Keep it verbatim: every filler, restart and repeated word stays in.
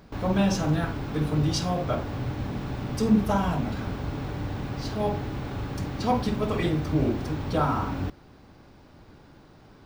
ก็แม่ฉันเนี่ยเป็นคนที่ชอบแบบจุ้นจ้านนะคะชอบชอบคิดว่าตัวเองถูกทุกอย่าง